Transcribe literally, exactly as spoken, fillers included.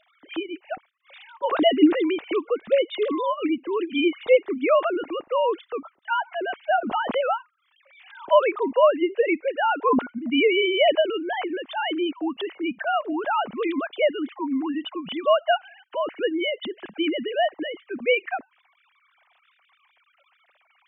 Сирица, уведомите по свечему литургии Свету Йоанна Златоустого, тата на Савадева. Ovaj kompozitor i pedagog bio je jedan od najznačajnijih učesnika u razvoju makedonskog muzičkog života poslednje četvrtine devetnaestog veka.